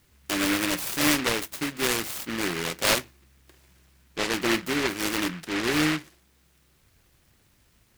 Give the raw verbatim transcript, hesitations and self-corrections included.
And then we're going to sand those two gills smooth, okay? What we're going to do is we're going to glue